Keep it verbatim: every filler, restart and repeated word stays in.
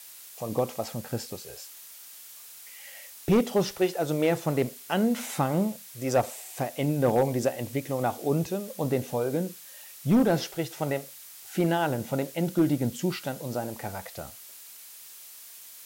von Gott, was von Christus ist. Petrus spricht also mehr von dem Anfang dieser Veränderung, dieser Entwicklung nach unten und den Folgen. Judas spricht von dem finalen, von dem endgültigen Zustand und seinem Charakter.